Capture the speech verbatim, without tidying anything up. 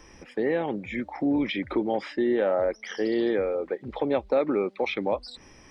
faire. Du coup, j'ai commencé à créer euh, bah, une première table pour chez moi.